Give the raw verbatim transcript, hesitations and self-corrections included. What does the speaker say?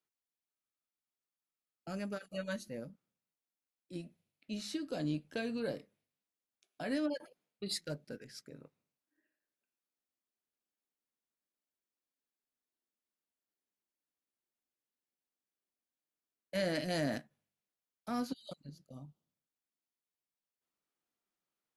あげま、あげましたよ。い、一週間に一回ぐらい。あれは美味しかったですけど。ええ、ええ。ああ、そうなんですか。